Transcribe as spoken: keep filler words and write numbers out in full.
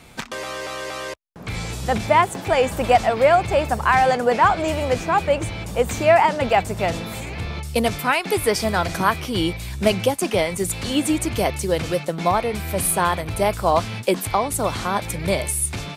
The best place to get a real taste of Ireland without leaving the tropics is here at McGettigan's. In a prime position on Clarke Quay, McGettigan's is easy to get to, and with the modern facade and decor, it's also hard to miss.